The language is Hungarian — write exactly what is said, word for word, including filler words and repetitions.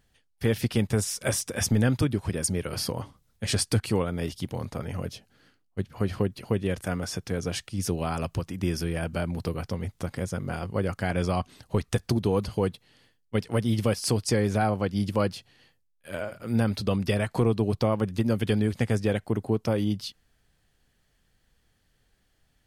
férfiként ez, ezt, ezt mi nem tudjuk, hogy ez miről szól. És ez tök jó lenne így kibontani, hogy hogy, hogy, hogy, hogy értelmezhető ez a skizó állapot, idézőjelben mutogatom itt a kezemmel, vagy akár ez a, hogy te tudod, hogy vagy, vagy így vagy szocializálva, vagy így vagy nem tudom, gyerekkorod óta, vagy, vagy a nőknek ez gyerekkoruk óta így